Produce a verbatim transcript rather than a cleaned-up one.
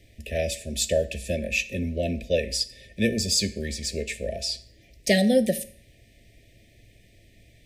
cast from start to finish in one place. And it was a super easy switch for us. Download the